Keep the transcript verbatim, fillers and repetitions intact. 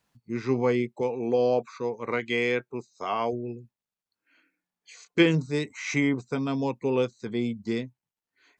Išvaiko lopšo ragėtų saulė, spindi šypsena motulas veide,